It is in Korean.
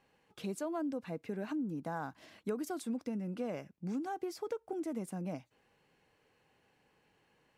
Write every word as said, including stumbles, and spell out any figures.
개정안도 발표를 합니다. 여기서 주목되는 게 문화비 소득공제 대상에